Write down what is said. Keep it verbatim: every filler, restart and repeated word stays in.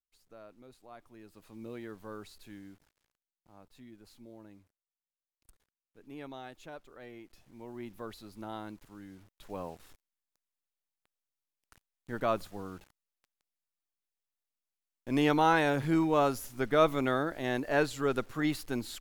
that most likely is a familiar verse to uh, to you this morning. But Nehemiah chapter eight, and we'll read verses nine through twelve. Hear God's word. And Nehemiah, who was the governor, and Ezra the priest and